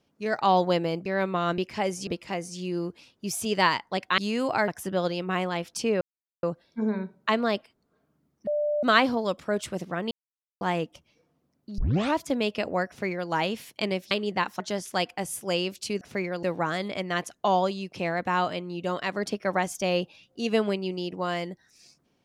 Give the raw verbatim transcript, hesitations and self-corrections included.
you're all women, you're a mom because you, because you, you see that like you are flexibility in my life too. Mm-hmm. I'm like, my whole approach with running, like you have to make it work for your life. And if I need that, just like a slave to for your the run, and that's all you care about, and you don't ever take a rest day, even when you need one,